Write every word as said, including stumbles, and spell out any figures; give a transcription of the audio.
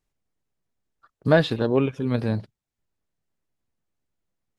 ماشي، طب قول لي فيلم تاني.